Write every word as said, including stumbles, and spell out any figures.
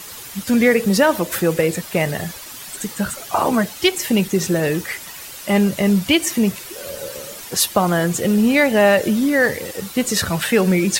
toen leerde ik mezelf ook veel beter kennen. Dat ik dacht, oh, maar dit vind ik dus leuk. En, en dit vind ik uh, spannend. En hier, uh, hier, dit is gewoon veel meer iets